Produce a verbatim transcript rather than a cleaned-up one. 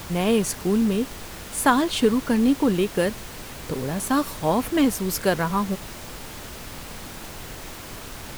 नए स्कूल में साल शुरू करने को लेकर थोड़ा सा खौफ महसूस कर रहा हूँ।